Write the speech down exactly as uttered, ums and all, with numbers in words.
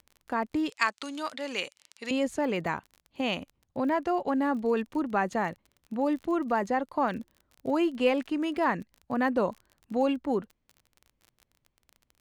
ᱠᱟᱹᱴᱤᱡ ᱟᱹᱛᱩ ᱧᱚᱜ ᱨᱮᱞᱮ ᱨᱤᱦᱟᱹᱨᱥᱟᱞ ᱮᱫᱟ᱾ ᱦᱮᱸ, ᱚᱱᱟ ᱫᱚ ᱚᱱᱟ ᱵᱳᱞᱯᱩᱨ ᱵᱟᱡᱟᱨ, ᱵᱳᱞᱯᱩᱨ ᱵᱟᱡᱟᱨ ᱠᱷᱚᱱ ᱳᱭ ᱜᱮᱞ ᱠᱤᱢᱤ ᱜᱟᱱ ᱚᱱᱟ ᱫᱚ ᱵᱳᱞᱯᱩᱨ᱾